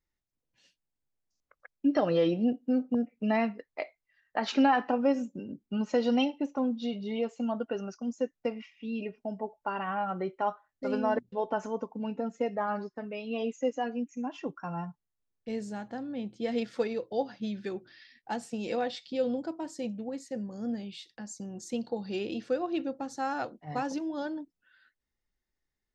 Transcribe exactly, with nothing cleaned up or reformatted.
Então, e aí, n- n- né, é, acho que na- talvez não seja nem questão de, de ir acima do peso, mas como você teve filho, ficou um pouco parada e tal, talvez na hora Sim, de voltar você voltou com muita ansiedade também, e aí você- a gente se machuca, né? exatamente. E aí foi horrível. Assim, eu acho que eu nunca passei duas semanas assim sem correr e foi horrível passar É, quase um ano.